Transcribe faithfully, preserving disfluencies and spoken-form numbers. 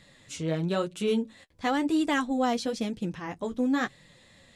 持人佑君，台湾第一大户外休闲品牌欧都娜